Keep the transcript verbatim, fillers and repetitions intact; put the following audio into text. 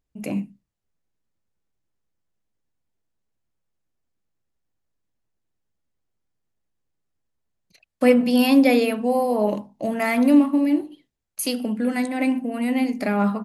Te- Pues bien, ya llevo un año más o menos. Sí, cumplo un año ahora en junio en el trabajo